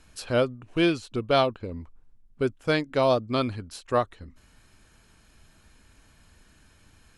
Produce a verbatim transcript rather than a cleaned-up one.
had whizzed about him, but thank God none had struck him.